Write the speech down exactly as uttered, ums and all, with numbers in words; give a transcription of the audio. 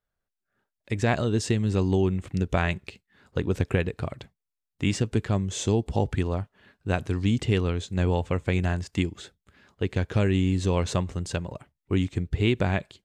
Exactly the same as a loan from the bank, like with a credit card. These have become so popular that the retailers now offer finance deals, like a Currys or something similar, where you can pay back